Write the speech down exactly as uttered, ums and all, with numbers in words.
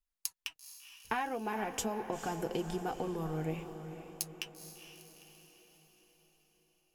Aro maratong' okadho e gima oluorore.